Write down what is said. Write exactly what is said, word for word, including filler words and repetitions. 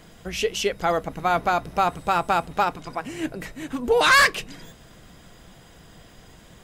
Shit, shit, power, power, power, power, power, power, power, power, power, power, black!